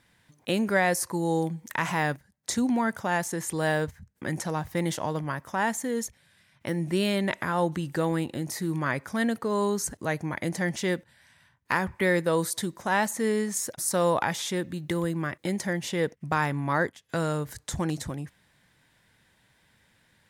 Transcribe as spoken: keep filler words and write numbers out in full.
In grad school, I have two more classes left until I finish all of my classes. And then I'll be going into my clinicals, like my internship, after those two classes. So I should be doing my internship by March of twenty twenty.